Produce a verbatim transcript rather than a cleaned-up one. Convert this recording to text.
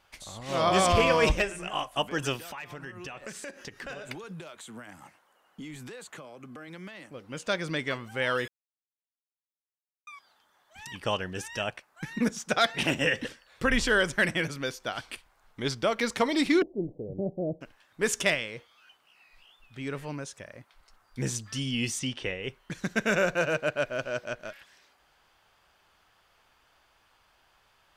Oh. This K O A has uh, upwards of five hundred ducks to cook. Wood ducks around. Use this call to bring them in. Look, Miss Duck is making a very... You called her Miss Duck? Miss Duck? Pretty sure it's her name is Miss Duck. Miss Duck is coming to Houston. Miss K. Beautiful Miss K. Miss D U C K.